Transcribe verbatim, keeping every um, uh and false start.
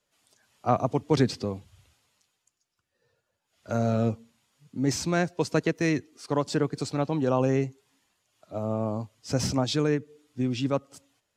a, a podpořit to. My jsme v podstatě ty skoro tři roky, co jsme na tom dělali, se snažili využívat